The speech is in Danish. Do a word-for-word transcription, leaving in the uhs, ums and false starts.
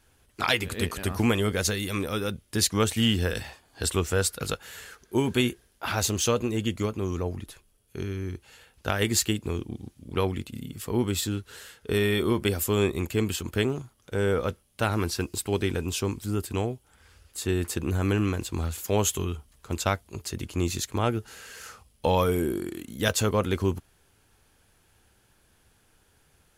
Nej, det, det, det, det kunne man jo ikke. Altså, jamen, og, og det skal vi også lige have, have slået fast. Altså, O B har som sådan ikke gjort noget ulovligt. Øh, der er ikke sket noget ulovligt i, fra O B's side. Øh, O B har fået en kæmpe sum penge, øh, og der har man sendt en stor del af den sum videre til Norge, til, til den her mellemmand, som har forestået kontakten til det kinesiske marked. Og øh, jeg tør godt lægge hovedet på.